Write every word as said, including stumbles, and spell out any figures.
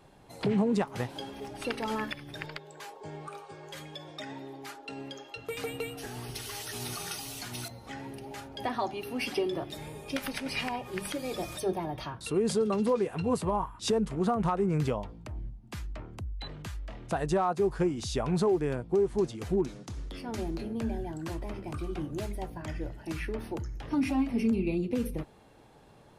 通通假的。卸妆啦。但好皮肤是真的。这次出差，一系列的就带了它，随时能做脸部 S P A。先涂上它的凝胶，在家就可以享受的贵妇级护理。上脸冰冰凉凉的，但是感觉里面在发热，很舒服。抗衰可是女人一辈子的。